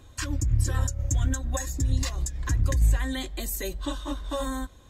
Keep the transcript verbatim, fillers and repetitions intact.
Two to wanna wax me up. I go silent and say ha ha ha.